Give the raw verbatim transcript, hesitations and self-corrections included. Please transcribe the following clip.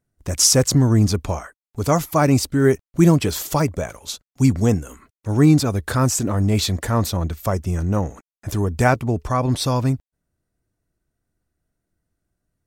that sets Marines apart. With our fighting spirit, we don't just fight battles, we win them. Marines are the constant our nation counts on to fight the unknown. And through adaptable problem solving,